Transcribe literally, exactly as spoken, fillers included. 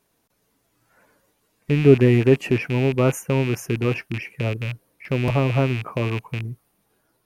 این دو دقیقه چشمامو بستم و به صداش گوش کردم. شما هم همین کار رو کنید.